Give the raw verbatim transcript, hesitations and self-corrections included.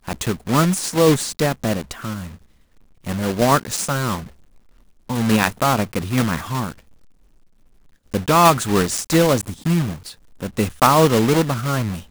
I took one slow step at a time, and there warn't a sound, only I thought I could hear my heart. The dogs were as still as the humans, but they followed a little behind me.